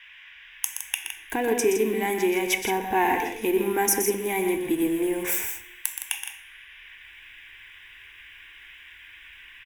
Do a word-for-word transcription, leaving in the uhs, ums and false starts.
Kalooti eri mu langi eya kipaapaali eri mu maaso g'ennyaanya ebbiri emmyufu.